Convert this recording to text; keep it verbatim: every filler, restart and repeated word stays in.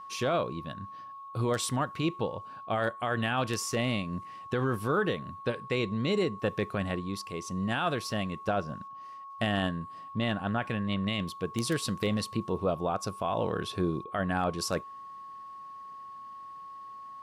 show even, who are smart people, are are now just saying, they're reverting. That they admitted that Bitcoin had a use case, and now they're saying it doesn't. And man, I'm not going to name names, but these are some famous people who have lots of followers who are now just like,